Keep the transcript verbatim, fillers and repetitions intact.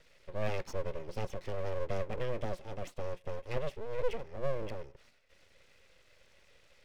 more activities. That's what Carolina does, but now he does other stuff that I just really enjoy. I really enjoy.